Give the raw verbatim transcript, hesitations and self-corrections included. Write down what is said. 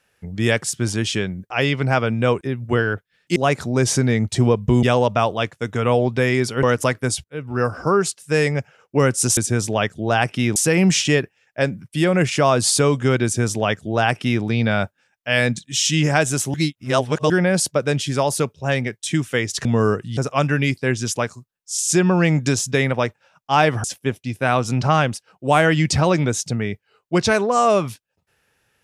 the exposition. I even have a note where it's like listening to a boo yell about like the good old days, or it's like this rehearsed thing where it's this is his like lackey, same shit. And Fiona Shaw is so good as his like lackey Lena. And she has this yellness, but then she's also playing it two-faced, because underneath there's this like simmering disdain of like, I've heard fifty thousand times. Why are you telling this to me? Which I love.